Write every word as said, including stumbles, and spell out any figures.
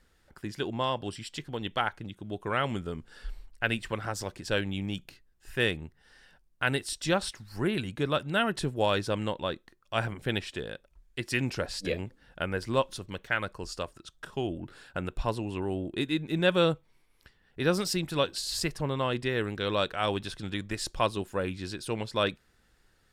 these little marbles. You stick them on your back and you can walk around with them, and each one has like its own unique thing, and it's just really good. Like narrative wise, I'm not like I haven't finished it. It's interesting, yeah. and there's lots of mechanical stuff that's cool, and the puzzles are all. It it, it never. It doesn't seem to like sit on an idea and go like, oh, we're just going to do this puzzle for ages. It's almost like